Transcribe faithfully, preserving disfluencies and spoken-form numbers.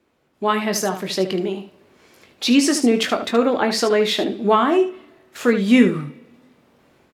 Why hast thou forsaken me? Jesus knew total isolation. Why? For you.